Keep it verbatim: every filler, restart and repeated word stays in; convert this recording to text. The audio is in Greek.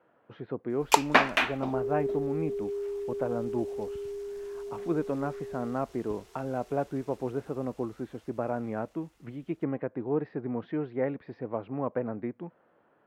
Ο ηθοποιός ήμουνα για να μαδάει το μουνί του, ο ταλαντούχος. Αφού δεν τον άφησα ανάπηρο, αλλά απλά του είπα πως δεν θα τον ακολουθήσω στην παράνοιά του, βγήκε και με κατηγόρησε δημοσίως για έλλειψη σεβασμού απέναντί του